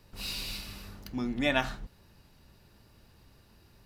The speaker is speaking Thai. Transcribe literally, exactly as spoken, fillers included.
มึงเนี่ยนะ